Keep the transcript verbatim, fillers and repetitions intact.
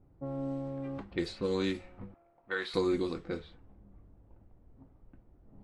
Okay, slowly, very slowly it goes like this.